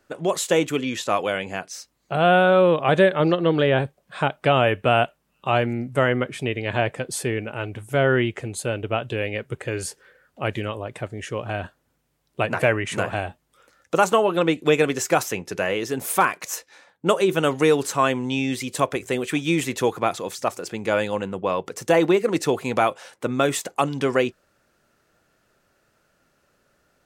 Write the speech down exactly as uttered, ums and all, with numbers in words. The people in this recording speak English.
What stage will you start wearing hats? Oh, I don't. I'm not normally a hat guy, but I'm very much needing a haircut soon and very concerned about doing it because I do not like having short hair, like no, very short no. hair. But that's not what we're going to be. We're going to be discussing today. Is in fact not even a real-time newsy topic thing, which we usually talk about, sort of stuff that's been going on in the world. But today we're going to be talking about the most underrated.